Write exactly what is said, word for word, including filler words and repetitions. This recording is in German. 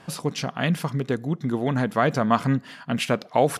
Ausrutscher einfach mit der guten Gewohnheit weitermachen, anstatt auf